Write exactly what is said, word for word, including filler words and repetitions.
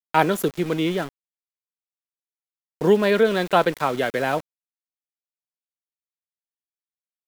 อ่านหนังสือพิมพ์วันนี้ยังรู้ไหมเรื่องนั้นกลายเป็นข่าวใหญ่ไปแล้ว